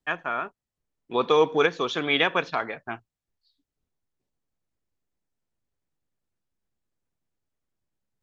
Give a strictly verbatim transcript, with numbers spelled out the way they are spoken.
क्या था? वो तो पूरे सोशल मीडिया पर छा गया था।